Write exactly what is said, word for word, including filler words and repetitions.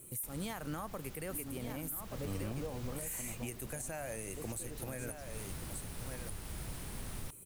soñar, ¿no? Porque creo que soñar, tiene eso. ¿no? Porque mm. creo que... ¿Y en tu casa, eh, cómo se cómo era?